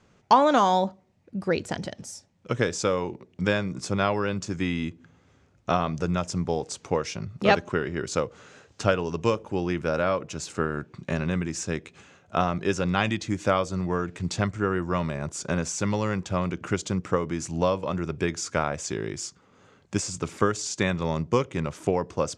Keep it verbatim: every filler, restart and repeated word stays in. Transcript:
All in all, great sentence. Okay, so then, so now we're into the um, the nuts and bolts portion yep. of the query here. So title of the book, we'll leave that out just for anonymity's sake, um, is a ninety-two thousand word contemporary romance and is similar in tone to Kristen Proby's Love Under the Big Sky series. This is the first standalone book in a four-plus